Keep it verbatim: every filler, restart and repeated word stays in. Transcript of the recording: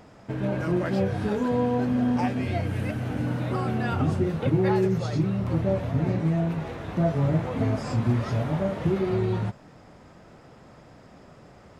No question. I mean, oh no. I had a fight.